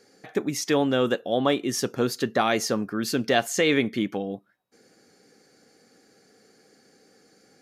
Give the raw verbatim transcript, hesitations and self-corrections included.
fact that we still know that All Might is supposed to die some gruesome death saving people.